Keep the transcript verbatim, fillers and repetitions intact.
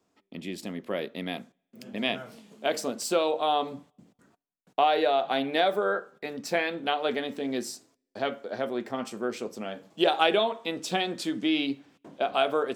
In Jesus' name we pray. Amen. Amen. Amen. Excellent. So um, I uh, I never intend, not like anything is hev- heavily controversial tonight. Yeah, I don't intend to be ever,